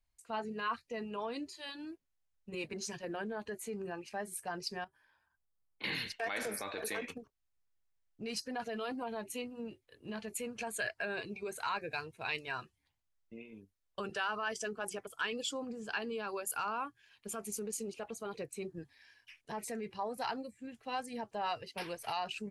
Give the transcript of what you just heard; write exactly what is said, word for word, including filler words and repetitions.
quasi nach der neunten, nee, bin ich nach der neunten oder nach der zehnten gegangen? Ich weiß es gar nicht mehr. Ich weiß, Meistens nach der zehnten. Nee, ich bin nach der neunten oder nach der zehnten, nach der zehnten Klasse äh, in die U S A gegangen für ein Jahr. Hm. Und da war ich dann quasi, ich habe das eingeschoben, dieses eine Jahr U S A. Das hat sich so ein bisschen, ich glaube, das war nach der zehnten. Da hat sich dann wie Pause angefühlt quasi. Ich habe da, ich war in den U S A, Schule